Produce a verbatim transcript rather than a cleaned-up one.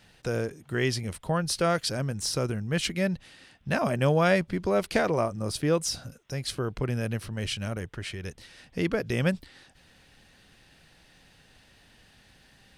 The grazing of corn stalks. I'm in southern Michigan. Now I know why people have cattle out in those fields. Thanks for putting that information out. I appreciate it. Hey, you bet, Damon.